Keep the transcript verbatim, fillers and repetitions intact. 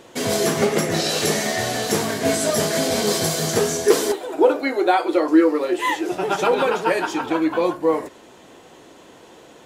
What if we were, that was our real relationship? So much tension until we both broke.